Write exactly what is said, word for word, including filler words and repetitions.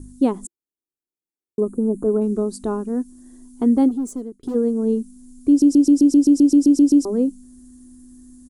Yes, looking at the Rainbow's Daughter, and then he said appealingly, These, these, these, these, these, these, these, these,